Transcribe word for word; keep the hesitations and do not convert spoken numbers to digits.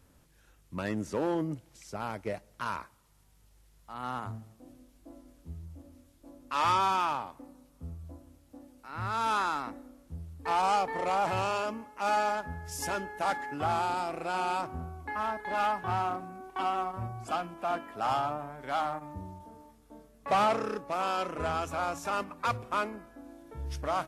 Mein Sohn, sage A. A. A. A. Abraham A. Santa Clara. Abraham A. Santa Clara. Barbara saß am Abhang, sprach